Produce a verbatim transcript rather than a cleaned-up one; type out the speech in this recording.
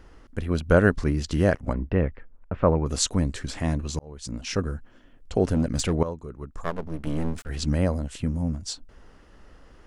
But he was better pleased yet when Dick, a fellow with a squint whose hand was always in the sugar, told him that Mister Wellgood would probably be in for his mail in a few moments.